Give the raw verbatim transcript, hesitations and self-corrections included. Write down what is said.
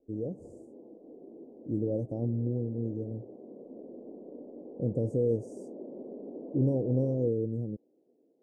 días y el lugar estaba muy, muy lleno. Entonces, uno, uno de mis amigos